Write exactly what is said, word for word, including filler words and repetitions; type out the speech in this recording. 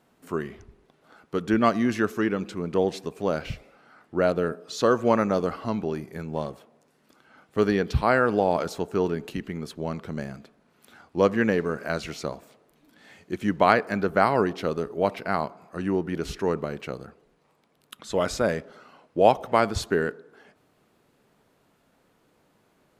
free. But do not use your freedom to indulge the flesh. Rather, serve one another humbly in love. For the entire law is fulfilled in keeping this one command: love your neighbor as yourself. If you bite and devour each other, watch out, or you will be destroyed by each other. So I say, walk by the Spirit,